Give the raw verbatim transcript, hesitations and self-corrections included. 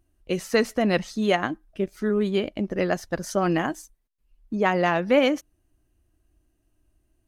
es esta energía que fluye entre las personas y a la vez